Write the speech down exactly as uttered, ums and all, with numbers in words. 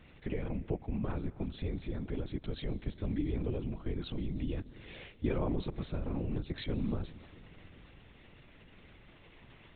crear un poco más de conciencia ante la situación que están viviendo las mujeres hoy en día. Y ahora vamos a pasar a una sección más